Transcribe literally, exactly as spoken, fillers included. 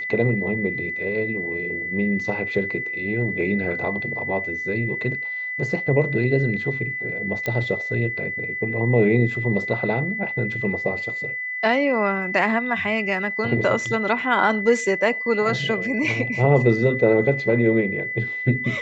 الكلام المهم اللي يتقال و- ومين صاحب شركة ايه وجايين هيتعاقدوا مع بعض ازاي وكده. بس احنا برضو ايه لازم نشوف المصلحة الشخصية بتاعتنا ايه، كل هم جايين يشوفوا المصلحة العامة، احنا نشوف المصلحة الشخصية. ايوه، ده اهم حاجة. انا كنت اصلا رايحة انبسط اكل واشرب اه هناك. آه، بالظبط، انا ما كنتش بقالي يومين يعني.